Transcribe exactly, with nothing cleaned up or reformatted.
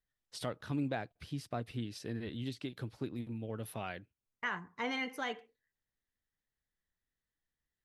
start coming back piece by piece, and it, you just get completely mortified. Yeah. And then it's like,